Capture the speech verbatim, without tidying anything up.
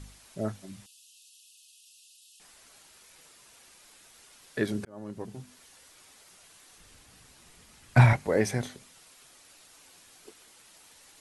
Ajá. Es un tema muy importante. Ah, puede ser.